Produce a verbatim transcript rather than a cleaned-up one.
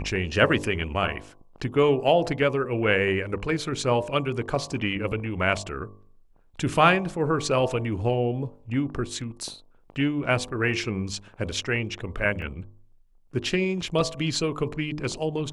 change everything in life, to go altogether away and to place herself under the custody of a new master, to find for herself a new home, new pursuits, new aspirations, and a strange companion, the change must be so complete as almost